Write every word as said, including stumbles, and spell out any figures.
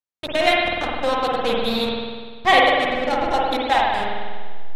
ไม่ได้ทำตัวปกตินี้ใครจะไปรู้ว่าพวกเราคิดแบบนั้น